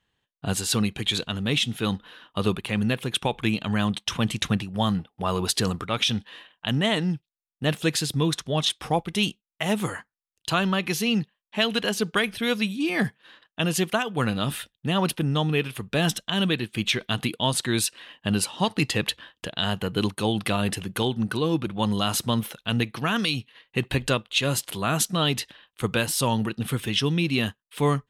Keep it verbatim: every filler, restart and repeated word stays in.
as a Sony Pictures animation film, although it became a Netflix property around twenty twenty-one while it was still in production. And then Netflix's most watched property ever. Time magazine hailed it as a breakthrough of the year. And as if that weren't enough, now it's been nominated for Best Animated Feature at the Oscars and is hotly tipped to add that little gold guy to the Golden Globe it won last month and the Grammy it picked up just last night for Best Song Written for Visual Media for